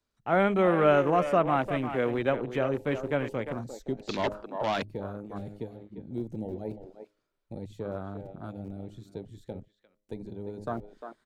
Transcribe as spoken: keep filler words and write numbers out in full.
I remember uh, the last time I think uh, we dealt with jellyfish, we kind of just like kind of scooped them up, like uh, like uh, move them away, which uh, I don't know, it's just it was just kind of things to do at the time.